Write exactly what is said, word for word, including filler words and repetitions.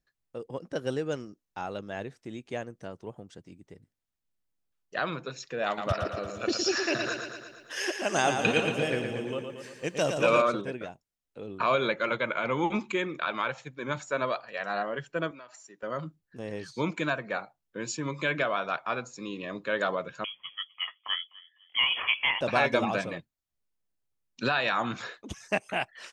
هو انت غالبا على معرفتي ليك يعني انت هتروح ومش هتيجي تاني. يا عم ما تقولش كده يا عم بقى، ما تهزرش. انا عارف بجد فاهم والله. انت طب هتروح ومش اقول لك هترجع. قول لي. هقول لك اقول لك انا انا ممكن على معرفتي بنفسي انا بقى، يعني على معرفتي انا بنفسي تمام. ماشي. ممكن ارجع، ماشي، ممكن ارجع بعد عدد سنين، يعني ممكن ارجع بعد خمس. انت حاجه بعد جامده العشرة. هناك. لا يا عم.